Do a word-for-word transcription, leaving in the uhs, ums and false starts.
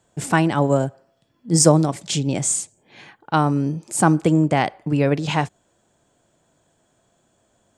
find our zone of genius, um, something that we already have